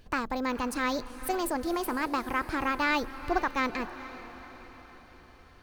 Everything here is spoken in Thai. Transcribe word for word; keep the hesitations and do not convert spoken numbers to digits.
แต่ปริมาณการใช้ซึ่งในส่วนที่ไม่สามารถแบกรับภาระได้ผู้ประกอบการอาจ